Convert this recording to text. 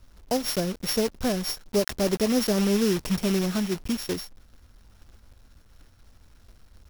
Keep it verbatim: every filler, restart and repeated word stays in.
Also, a silk purse, worked by the Demoiselle Marie, containing a hundred pieces.